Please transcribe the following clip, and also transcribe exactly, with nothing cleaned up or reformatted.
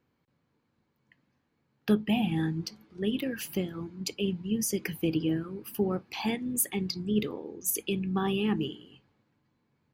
The band later filmed a music video for "Pens and Needles" in Miami.